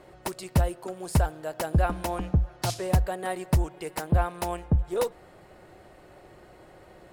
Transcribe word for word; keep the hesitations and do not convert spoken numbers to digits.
kuti kaiko musanga kangamon ape akanali kute kangamon yo